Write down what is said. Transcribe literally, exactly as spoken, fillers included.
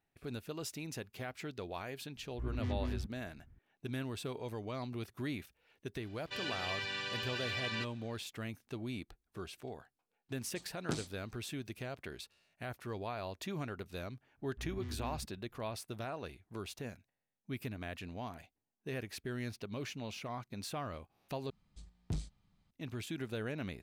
When the Philistines had captured the wives and children of all his men, the men were so overwhelmed with grief that they wept aloud until they had no more strength to weep. Verse four. Then six hundred of them pursued the captors. After a while, two hundred of them were too exhausted to cross the valley. Verse ten. We can imagine why. They had experienced emotional shock and sorrow, followed in pursuit of their enemies.